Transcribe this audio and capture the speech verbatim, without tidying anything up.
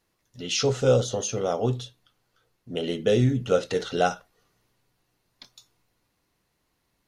Les chauffeurs sont sur la route, mais les bahuts doivent être là.